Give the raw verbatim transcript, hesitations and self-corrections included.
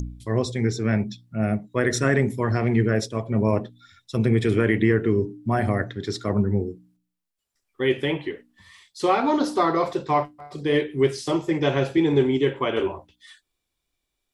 for hosting this event. Uh, quite exciting for having you guys talking about something which is very dear to my heart, which is carbon removal. Great, thank you. So I want to start off to talk today with something that has been in the media quite a lot.